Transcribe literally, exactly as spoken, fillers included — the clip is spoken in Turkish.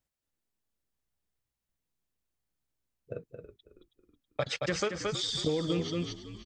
Açıkçası sorduğun